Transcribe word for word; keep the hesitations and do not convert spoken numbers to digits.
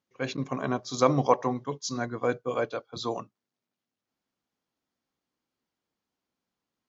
Wir sprechen von einer Zusammenrottung dutzender gewaltbereiter Personen.